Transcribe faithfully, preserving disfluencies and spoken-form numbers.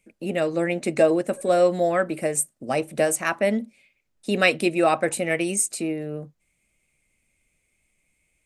you know, learning to go with the flow more because life does happen. He might give you opportunities to